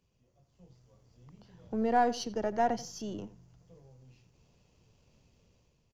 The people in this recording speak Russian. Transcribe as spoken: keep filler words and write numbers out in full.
умирающие города россии